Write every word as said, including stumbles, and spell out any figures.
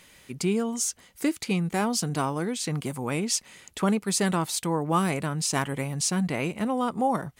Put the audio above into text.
deals, fifteen thousand dollars in giveaways, twenty percent off store-wide on Saturday and Sunday, and a lot more.